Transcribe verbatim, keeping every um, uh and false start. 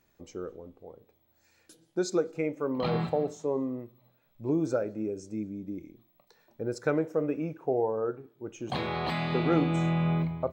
I'm sure at one point. This came from my Folsom Blues Ideas D V D. And it's coming from the E chord, which is the root, up